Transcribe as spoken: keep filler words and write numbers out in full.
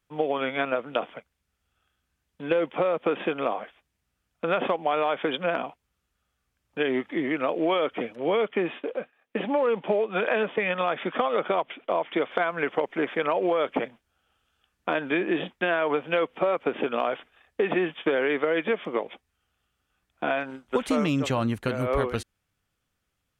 morning and have nothing. No purpose in life. And that's what my life is now. You're not working. Work is is more important than anything in life. You can't look up after your family properly if you're not working. And it is now, with no purpose in life, it is very, very difficult. And what do you mean, John, you've got no purpose?